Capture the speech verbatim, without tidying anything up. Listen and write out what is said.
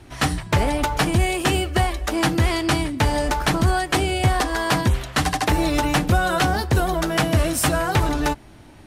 बैठे ही बैठे मैंने दिल खो दिया तेरी बातों में।